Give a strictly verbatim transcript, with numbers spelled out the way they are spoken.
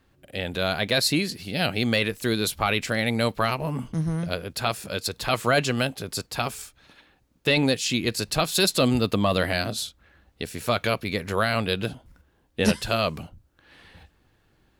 And uh, I guess he's, you know, he made it through this potty training, no problem. Mm-hmm. Uh, a tough, it's a tough regiment. It's a tough thing that she, it's a tough system that the mother has. If you fuck up, you get drowned in a tub.